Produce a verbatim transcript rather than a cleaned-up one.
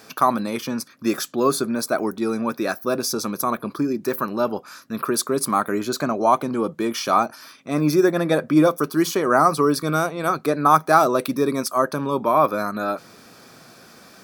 combinations, the explosiveness that we're dealing with, the athleticism, it's on a completely different level than Chris Gruetzemacher. He's just going to walk into a big shot, and he's either going to get beat up for three straight rounds, or he's going to, you know, get knocked out like he did against Artem Lobov. And uh,